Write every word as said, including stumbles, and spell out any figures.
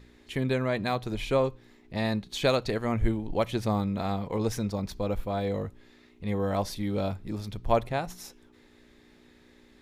tuned in right now to the show. And shout out to everyone who watches on uh, or listens on Spotify or anywhere else you uh, you listen to podcasts.